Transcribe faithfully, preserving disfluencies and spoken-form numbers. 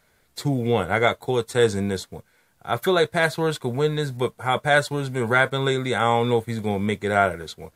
two one. I got Cortez in this one. I feel like Passwords could win this, but how Passwords been rapping lately, I don't know if he's going to make it out of this one.